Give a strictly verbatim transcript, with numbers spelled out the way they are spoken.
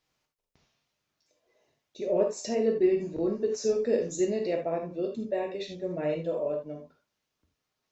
Die Ortsteile bilden Wohnbezirke im Sinne der baden-württembergischen Gemeindeordnung.